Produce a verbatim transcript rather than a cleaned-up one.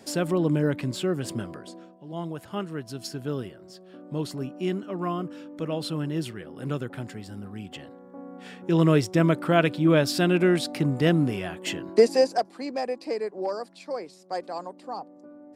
Several American service members, along with hundreds of civilians, mostly in Iran, but also in Israel and other countries in the region. Illinois' Democratic U S senators condemn the action. This is a premeditated war of choice by Donald Trump.